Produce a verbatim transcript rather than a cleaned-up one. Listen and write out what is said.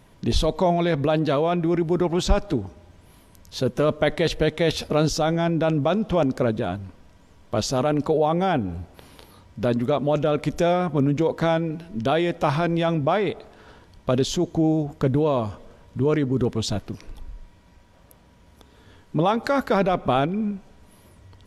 disokong oleh Belanjawan dua ribu dua puluh satu serta pakej-pakej rangsangan dan bantuan kerajaan. Pasaran keuangan dan juga modal kita menunjukkan daya tahan yang baik pada suku kedua dua ribu dua puluh satu. Melangkah ke hadapan,